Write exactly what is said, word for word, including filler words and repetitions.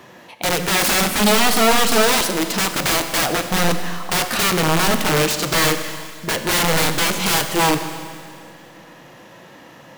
And it goes on for years and years and years, and we talk about that with one of our common mentors today that Ron and I both had through